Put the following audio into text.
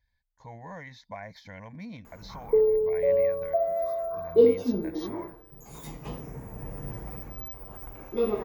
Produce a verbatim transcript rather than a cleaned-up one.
coerced by external means, by the sword or by any other you know, means of that sort.